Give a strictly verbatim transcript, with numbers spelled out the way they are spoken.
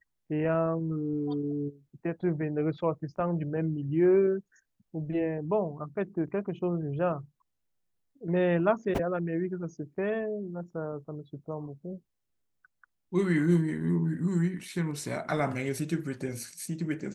ayant euh, peut-être ven- ressortissant du même milieu, ou bien, bon, en fait, quelque chose du genre. Mais là, c'est à la mairie que ça se fait, là, ça, ça me surprend beaucoup. Oui, oui, oui, oui, oui, oui, oui, oui, chez nous, c'est à à la mairie. Si tu veux t'ins- si tu veux t'inscrire